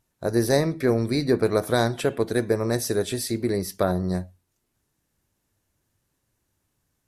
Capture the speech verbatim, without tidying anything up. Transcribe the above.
Ad esempio, un video per la Francia potrebbe non essere accessibile in Spagna.